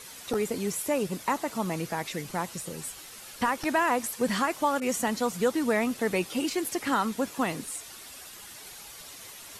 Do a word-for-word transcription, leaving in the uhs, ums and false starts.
factories that use safe and ethical manufacturing practices. Pack your bags with high-quality essentials you'll be wearing for vacations to come with Quince.